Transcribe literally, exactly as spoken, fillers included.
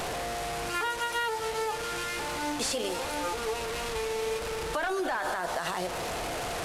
इसलिए परमदाता कहा है